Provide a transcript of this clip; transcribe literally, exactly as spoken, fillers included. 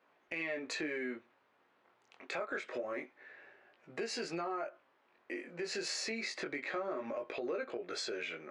And to Tucker's point, this is not, this has ceased to become a political decision